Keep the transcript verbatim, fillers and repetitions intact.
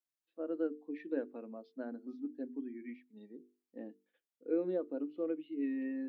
Arada koşu da yaparım aslında. Yani hızlı tempolu yürüyüş bir nevi. Yani onu yaparım. Sonra bir şey, e,